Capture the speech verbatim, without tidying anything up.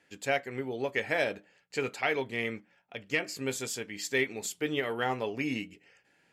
Tech, and we will look ahead to the title game against Mississippi State, and we'll spin you around the league